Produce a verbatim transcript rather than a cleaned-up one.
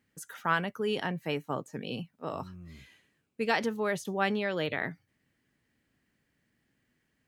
was chronically unfaithful to me. Oh. Mm. We got divorced one year later.